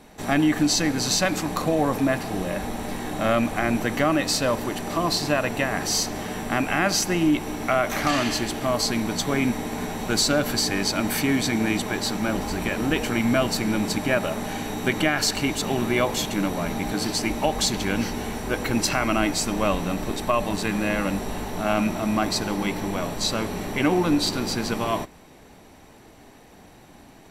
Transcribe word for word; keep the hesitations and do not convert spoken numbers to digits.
And you can see there's a central core of metal there, um, and the gun itself, which passes out a gas. And as the uh, current is passing between the surfaces and fusing these bits of metal together, literally melting them together, the gas keeps all of the oxygen away, because it's the oxygen that contaminates the weld and puts bubbles in there and, um, and makes it a weaker weld. So in all instances of arc